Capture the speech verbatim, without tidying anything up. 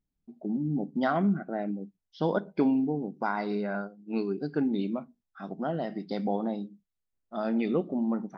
cũng một nhóm hoặc là một số ít chung với một vài ờ, người có kinh nghiệm á, họ cũng nói là việc chạy bộ này ờ, nhiều lúc cũng mình cũng